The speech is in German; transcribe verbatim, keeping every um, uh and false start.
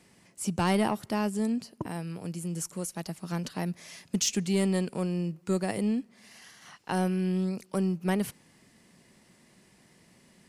sie beide auch da sind ähm, und diesen Diskurs weiter vorantreiben mit Studierenden und BürgerInnen. Ähm, und meine